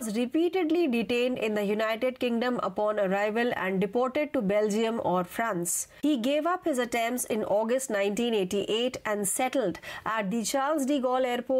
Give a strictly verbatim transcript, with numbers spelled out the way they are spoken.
was repeatedly detained in the United Kingdom upon arrival and deported to Belgium or France. He gave up his attempts in August nineteen eighty-eight and settled at the Charles de Gaulle Airport